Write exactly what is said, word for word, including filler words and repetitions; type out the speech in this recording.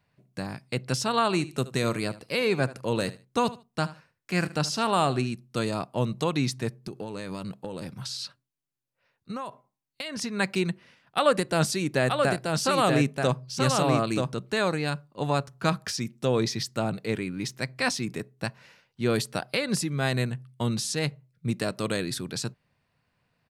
että salaliittoteoriat eivät ole totta, kerta salaliittoja on todistettu olevan olemassa. No, ensinnäkin aloitetaan siitä, että aloitetaan salaliitto siitä, että ja salaliittoteoria ovat kaksi toisistaan erillistä käsitettä, joista ensimmäinen on se, mitä todellisuudessa